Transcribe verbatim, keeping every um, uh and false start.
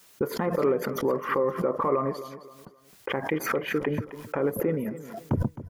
The sniper lessons were for the colonists' tactics for shooting Palestinians.